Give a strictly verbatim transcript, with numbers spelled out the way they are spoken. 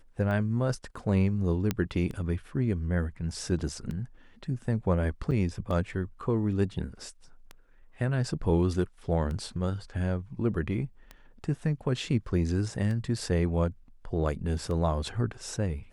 that I must claim the liberty of a free American citizen to think what I please about your co-religionists, and I suppose that Florence must have liberty to think what she pleases and to say what politeness allows her to say.